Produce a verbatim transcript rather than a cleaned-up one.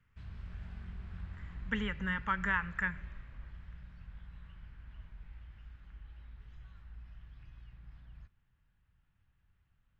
Бледная поганка.